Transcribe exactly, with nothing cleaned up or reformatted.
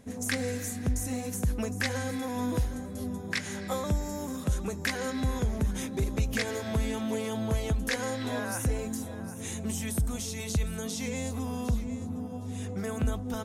Saves, saves, mwetamu. Oh, mwetamu. Baby girl, moyen, moyen, moyen d'amour. Sexe, me juste couché, j'aime nager. Mais on n'a pas